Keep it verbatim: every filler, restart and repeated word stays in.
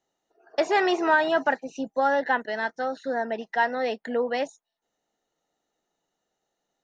Ese mismo año participó del Campeonato Sudamericano de Clubes.